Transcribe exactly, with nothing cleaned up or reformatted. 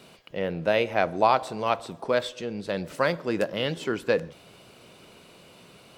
And they have lots and lots of questions, and frankly, the answers that